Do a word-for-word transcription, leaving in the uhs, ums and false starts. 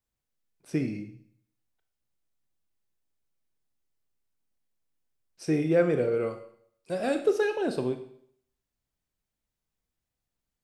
Sí, sí, ya mira, pero... eh, Entonces hagamos eso, pues.